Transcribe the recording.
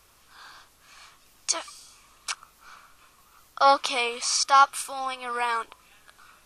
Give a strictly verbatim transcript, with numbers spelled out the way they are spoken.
Okay, stop fooling around.